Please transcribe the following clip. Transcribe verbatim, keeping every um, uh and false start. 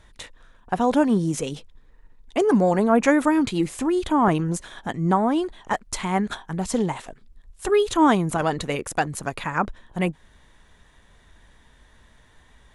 I felt uneasy. In the morning I drove round to you three times, at nine, at ten, and at eleven. Three times I went to the expense of a cab, and I